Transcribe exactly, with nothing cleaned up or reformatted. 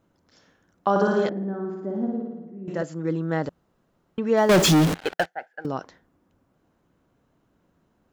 Although they announce that having a degree doesn't really matter, in reality, it affects a lot.